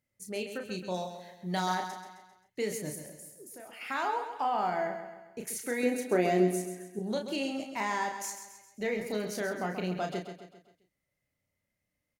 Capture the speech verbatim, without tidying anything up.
It's made for people, not businesses. So, how are experienced brands looking at their influencer marketing budget?